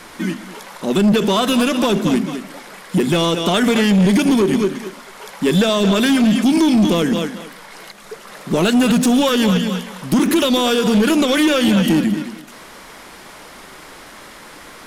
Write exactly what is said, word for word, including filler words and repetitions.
അവന്റെ പാത നിരപ്പാക്കുവിൻ. എല്ലാ താഴ്വരയും നികന്നു വരും, എല്ലാ മലയും കുന്നും താഴും. വളഞ്ഞത് ചൊവ്വായും ദുർഘടമായത് നിരന്ന വഴിയായും തീരും.